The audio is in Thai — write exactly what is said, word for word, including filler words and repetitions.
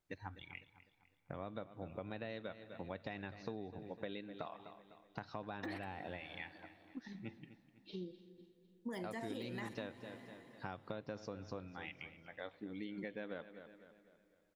จะทำยังไงแต่ว่าแบบผมก็ไม่ได้แบบผมก็ใจนักสู้ผมก็ไปเล่นต่อถ้าเข้าบ้านไม่ได้อะไรอย่างเงี้ยครับเหมือนจะเห็นนะครับก็จะซนๆหน่อยนึงแล้วก็ฟีลลิ่งก็จะแบบ